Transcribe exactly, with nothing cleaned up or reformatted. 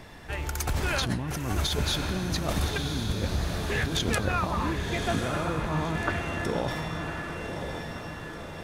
さまざまな職種があるんで、どうしようかな。やられたと。